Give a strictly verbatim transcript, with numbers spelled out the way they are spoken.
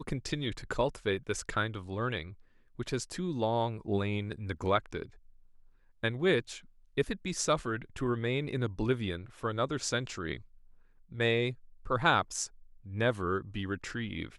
will continue to cultivate this kind of learning which has too long lain neglected, and which, if it be suffered to remain in oblivion for another century, may, perhaps, never be retrieved.